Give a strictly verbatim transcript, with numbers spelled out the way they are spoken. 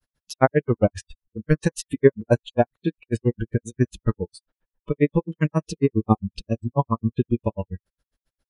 Tired to rest, the princess feared that Jack should kiss her because of his struggles, but he told her not to be alarmed, as no harm should befall her.